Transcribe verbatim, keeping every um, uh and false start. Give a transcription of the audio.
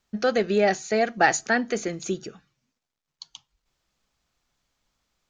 Debía ser bastante sencillo.